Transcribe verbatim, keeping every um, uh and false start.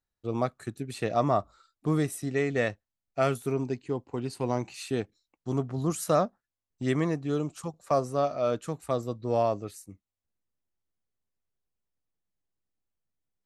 Kırılmak kötü bir şey ama bu vesileyle Erzurum'daki o polis olan kişi bunu bulursa yemin ediyorum çok fazla e, çok fazla dua alırsın.